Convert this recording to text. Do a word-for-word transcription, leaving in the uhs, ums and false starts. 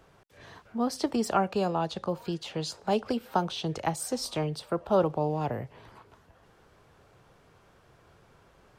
Most of these archaeological features likely functioned as cisterns for potable water.